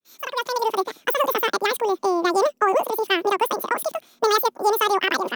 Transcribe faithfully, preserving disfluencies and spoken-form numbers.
Så der kunne vi også planlægge ud for det. Og så ved vi så, at jeg skulle øh, være hjemme året ud, så det vil sige fra midt august ind til årsskiftet. Men når jeg siger hjemme, så er det jo arbejde hjemmefra.